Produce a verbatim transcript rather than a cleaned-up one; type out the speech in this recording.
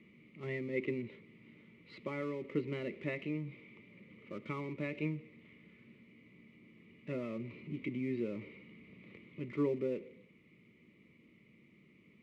I am making spiral prismatic packing for column packing. Uh, you could use a, a drill bit